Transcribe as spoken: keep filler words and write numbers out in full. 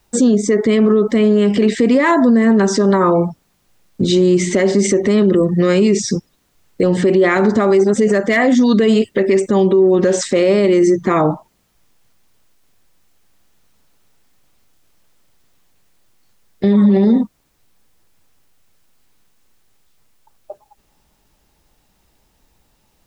Sim, setembro tem aquele feriado, né, nacional de sete de setembro, não é isso? Tem um feriado, talvez vocês até ajudem aí para a questão do, das férias e tal. Uhum.